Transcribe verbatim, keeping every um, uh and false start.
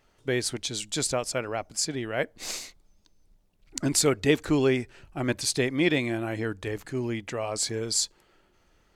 base, which is just outside of Rapid City, right? And so Dave Cooley, I'm at the state meeting, and I hear Dave Cooley draws his